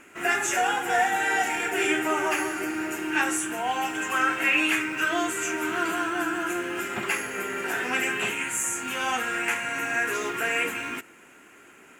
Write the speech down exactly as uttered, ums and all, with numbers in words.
That your baby boy has walked where angels trod, and when you kiss your little baby.